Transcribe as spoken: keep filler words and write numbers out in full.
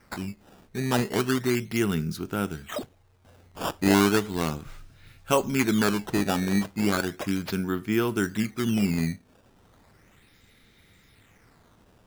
in my everyday dealings with others. Spirit of love, help me to meditate on these Beatitudes and reveal their deeper meaning